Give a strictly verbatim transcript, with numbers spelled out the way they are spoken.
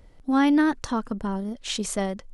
"Why not talk about it?" she said.